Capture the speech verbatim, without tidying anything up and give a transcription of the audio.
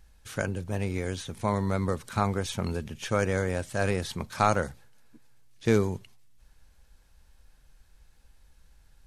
a friend of many years, a former member of Congress from the Detroit area, Thaddeus McCotter, to